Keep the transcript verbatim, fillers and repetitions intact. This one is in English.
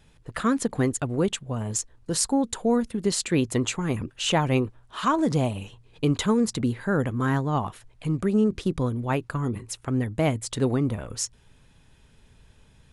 the consequence of which was the school tore through the streets in triumph, shouting, "Holiday!" in tones to be heard a mile off, and bringing people in white garments from their beds to the windows.